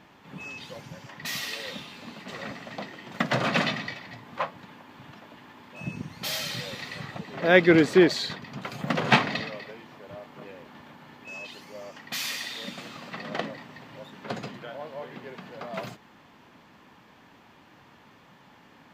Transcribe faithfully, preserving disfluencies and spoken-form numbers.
How good is this?